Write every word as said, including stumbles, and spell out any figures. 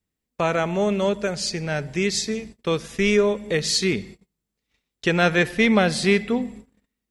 παρά μόνο όταν συναντήσει το Θείο Εσύ και να δεθεί μαζί Του